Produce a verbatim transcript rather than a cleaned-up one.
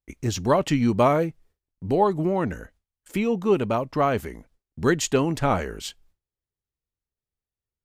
is brought to you by Borg Warner. Feel good about driving. Bridgestone Tires.